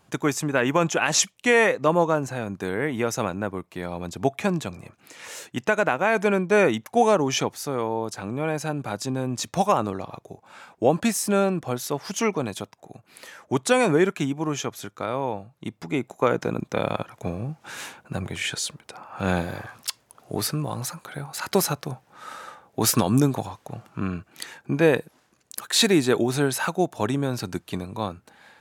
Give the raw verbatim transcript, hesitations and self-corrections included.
듣고 있습니다. 이번 주 아쉽게 넘어간 사연들 이어서 만나볼게요. 먼저 목현정님. 이따가 나가야 되는데 입고 갈 옷이 없어요. 작년에 산 바지는 지퍼가 안 올라가고 원피스는 벌써 후줄근해졌고 옷장엔 왜 이렇게 입을 옷이 없을까요? 이쁘게 입고 가야 되는데 라고 남겨주셨습니다. 네. 옷은 뭐 항상 그래요. 사도 사도 옷은 없는 것 같고 음. 근데 확실히 이제 옷을 사고 버리면서 느끼는 건